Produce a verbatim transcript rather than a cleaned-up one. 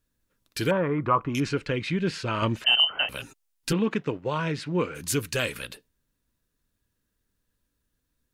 Today, Doctor Yusuf takes you to Psalm seven to look at the wise words of David.